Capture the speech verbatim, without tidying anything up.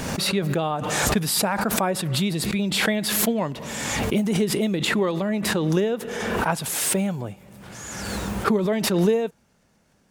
mercy of God through the sacrifice of Jesus, being transformed into his image, who are learning to live as a family, who are learning to live